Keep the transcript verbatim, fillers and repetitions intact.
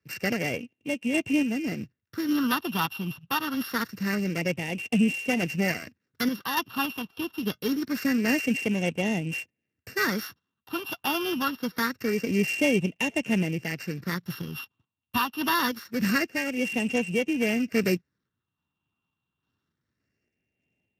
Discovery, like European women, premium luggage options, buttery soft Italian leather bags, and so much more. And it's all priced at fifty to eighty percent less than similar brands. Plus, Quince only works with factories that use safe and ethical manufacturing practices. Pack your bags with high-quality essentials you'll be wearing for the